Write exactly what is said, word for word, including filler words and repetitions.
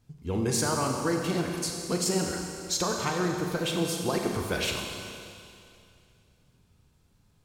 You'll miss out on great candidates like Sandra. Start hiring professionals like a professional.